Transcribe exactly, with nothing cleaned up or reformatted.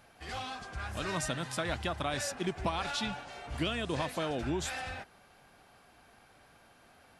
Olha o lançamento que sai aqui atrás. Ele parte, ganha do Rafael Augusto.